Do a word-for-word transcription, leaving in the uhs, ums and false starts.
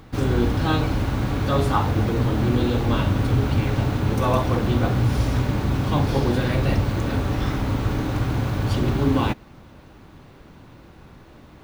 คือถ้าเจ้าสาวกูเป็นคนที่ไม่เรื่องมากมันจะโอเคแต่หรือว่าว่าคนที่แบบครอบครัวกูจะให้แต่ชีวิตวุ่นวาย